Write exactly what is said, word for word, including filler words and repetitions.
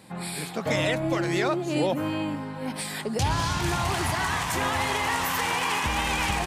¿Esto qué es, por Dios? Oh.